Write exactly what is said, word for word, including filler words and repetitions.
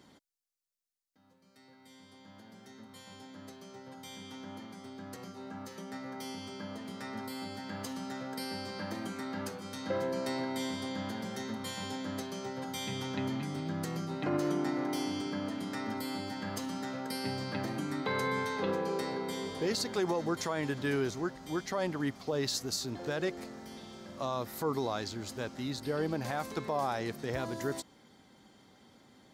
Basically what we're trying to do is we're, we're trying to replace the synthetic uh, fertilizers that these dairymen have to buy if they have a drip